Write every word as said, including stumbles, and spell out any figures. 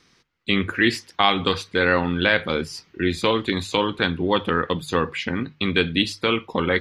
Increased aldosterone levels result in salt and water absorption in the distal collecting